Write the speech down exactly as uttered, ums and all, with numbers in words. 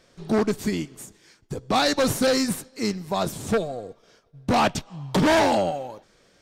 good things. The Bible says in verse four, but God